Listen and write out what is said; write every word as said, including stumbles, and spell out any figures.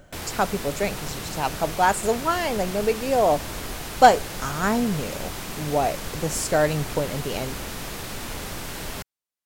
It's how people drink. You just have a couple glasses of wine, like no big deal. But I knew what the starting point and the end